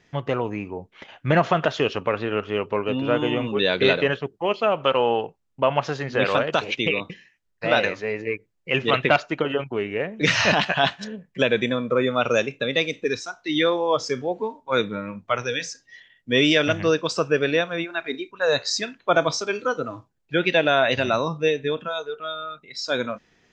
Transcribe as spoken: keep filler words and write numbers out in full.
¿Cómo te lo digo? Menos fantasioso, por así decirlo, porque tú sabes que John Mm, Wick ya, eh, claro. tiene sus cosas, pero vamos a ser Muy sinceros, ¿eh? Que, fantástico. sí, Claro. sí, sí. El Y este fantástico John Wick, ¿eh? Claro, tiene un rollo más realista. Mira qué interesante. Yo hace poco, o bueno, un par de meses, me vi hablando Ujú. de cosas de pelea, me vi una película de acción para pasar el rato, ¿no? Creo que era la, era la Ujú. dos de, de otra, de otra saga, ¿no?